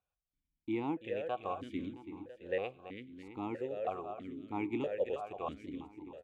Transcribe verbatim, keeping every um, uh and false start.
ইয়াৰ তিনিটা তহচিল লেহ, স্কাৰ্ডু আৰু কাৰ্গিলত অৱস্থিত আছিল।